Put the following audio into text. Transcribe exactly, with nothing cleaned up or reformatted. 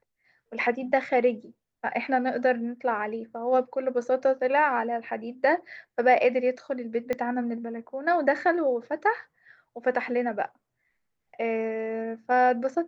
والحديد ده خارجي، فإحنا نقدر نطلع عليه، فهو بكل بساطة طلع على الحديد ده، فبقى قادر يدخل البيت بتاعنا من البلكونة، ودخل وفتح وفتح لنا بقى. آآ فاتبسطت